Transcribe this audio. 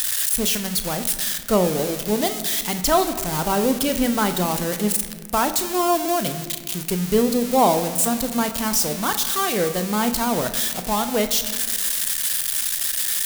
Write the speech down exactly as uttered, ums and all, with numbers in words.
Fisherman's wife, "Go, old woman, and tell the crab I will give him my daughter if by tomorrow morning he can build a wall in front of my castle much higher than my tower, upon which